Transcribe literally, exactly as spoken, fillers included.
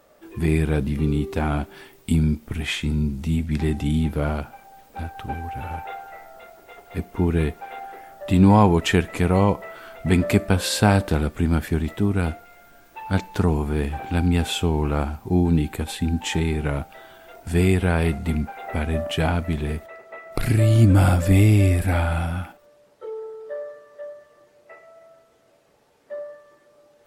vera divinità, imprescindibile diva natura. Eppure di nuovo cercherò, benché passata la prima fioritura, altrove la mia sola, unica, sincera, vera ed impareggiabile primavera.